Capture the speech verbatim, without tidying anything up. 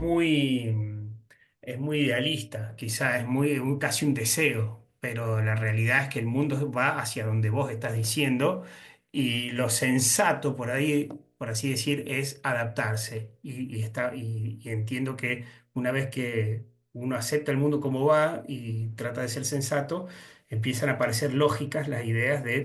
muy, es muy idealista, quizá es muy, un- casi un deseo, pero la realidad es que el mundo va hacia donde vos estás diciendo y lo sensato por ahí, por así decir, es adaptarse. Y, y está, y, y entiendo que una vez que uno acepta el mundo como va y trata de ser sensato, empiezan a aparecer lógicas las ideas de